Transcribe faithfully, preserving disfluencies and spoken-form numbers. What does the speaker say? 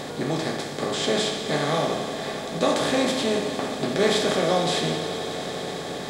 Je moet het proces herhalen. Dat geeft je de beste garantie